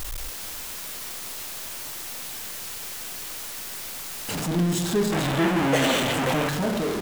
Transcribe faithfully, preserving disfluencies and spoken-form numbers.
Pour illustrer ces idées concrètes,